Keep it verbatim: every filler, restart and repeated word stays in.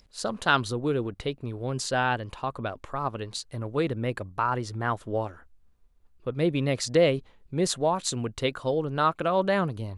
Sometimes the widow would take me one side and talk about Providence in a way to make a body's mouth water. But maybe next day, Miss Watson would take hold and knock it all down again.